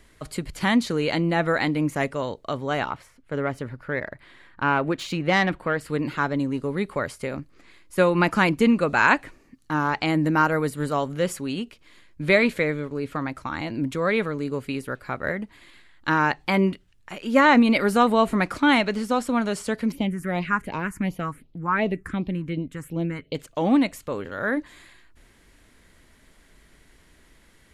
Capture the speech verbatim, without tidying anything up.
to potentially a never-ending cycle of layoffs for the rest of her career, uh, which she then, of course, wouldn't have any legal recourse to. So my client didn't go back, uh, and the matter was resolved this week very favorably for my client. The majority of her legal fees were covered. Uh, and yeah, I mean, it resolved well for my client, but this is also one of those circumstances where I have to ask myself why the company didn't just limit its own exposure.